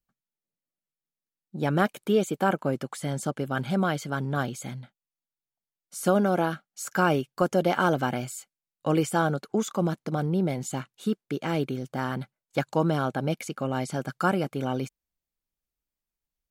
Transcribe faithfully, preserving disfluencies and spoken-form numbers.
Ja Mac tiesi tarkoitukseen sopivan hemaisevan naisen. Sonora Sky Coto de Alvarez oli saanut uskomattoman nimensä hippiäidiltään ja komealta meksikolaiselta karjatilalliselta